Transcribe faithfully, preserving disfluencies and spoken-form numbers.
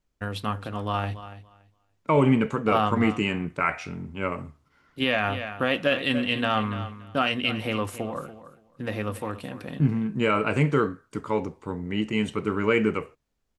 not gonna lie. Oh, you mean the Pr- the Um, Promethean faction? Yeah. yeah, right. That in in um no, in in Halo four, in the Halo four campaign. Hmm. Yeah, I think they're they're called the Prometheans, but they're related to the